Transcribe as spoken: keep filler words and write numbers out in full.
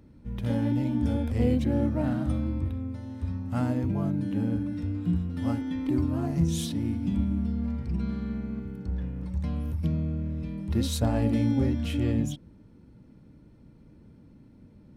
Turning the page around, I wonder, what do I see? Deciding which is